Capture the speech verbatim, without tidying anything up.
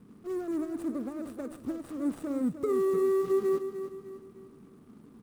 Anyone who wants a device that's personally sharing